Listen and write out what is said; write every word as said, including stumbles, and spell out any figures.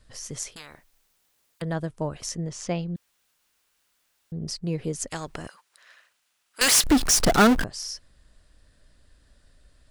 Who's this here? Another voice in the same near his elbow. Who speaks to Uncas?